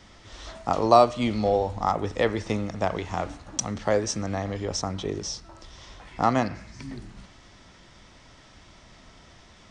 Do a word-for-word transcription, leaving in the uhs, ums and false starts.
uh, love you more uh, with everything that we have. I pray this in the name of your Son, Jesus. Amen.